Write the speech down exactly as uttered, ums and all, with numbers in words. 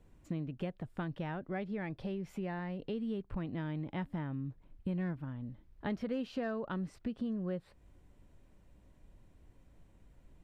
Listening to Get the Funk Out right here on K U C I eighty-eight point nine F M in Irvine. On today's show, I'm speaking with